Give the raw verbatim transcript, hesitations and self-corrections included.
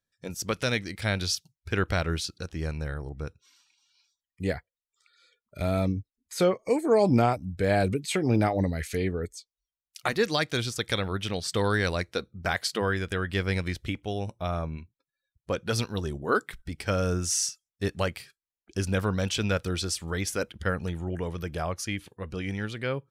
And but then it, it kind of just pitter patters at the end there a little bit. Yeah. Um. So overall, not bad, but certainly not one of my favorites. I did like that it's just like kind of original story. I like the backstory that they were giving of these people, um, but doesn't really work because it like is never mentioned that there's this race that apparently ruled over the galaxy a billion years ago.